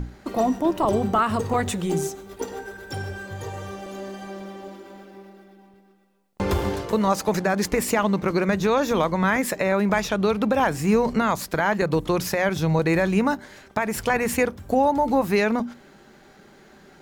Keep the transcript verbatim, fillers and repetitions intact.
com.au barra português. O nosso convidado especial no programa de hoje, logo mais, é o embaixador do Brasil na Austrália, doutor Sérgio Moreira Lima, para esclarecer como o governo